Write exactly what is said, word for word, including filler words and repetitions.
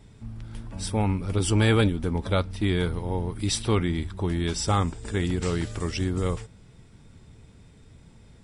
svom razumevanju demokratije, o istoriji koju je sam kreirao i proživeo.